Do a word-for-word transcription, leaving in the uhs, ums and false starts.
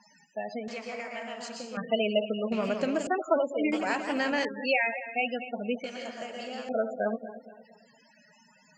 فعشان دي حاجه عملها مشاكل مع خالي الله كلهم عامه. بس انا خلاص يعني عارفه ان انا دي حاجه صاحبتي انا خدتها بيها خلاص.